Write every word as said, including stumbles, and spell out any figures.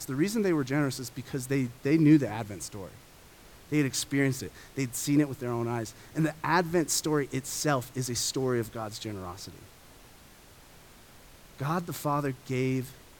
The reason they were generous is because they, they knew the Advent story. They had experienced it. They'd seen it with their own eyes. And the Advent story itself is a story of God's generosity. God the Father gave